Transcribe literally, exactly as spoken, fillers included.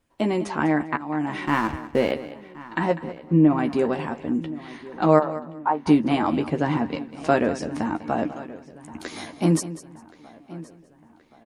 an entire hour and a half that I have no idea what happened. Or I do now because I have photos of that. But and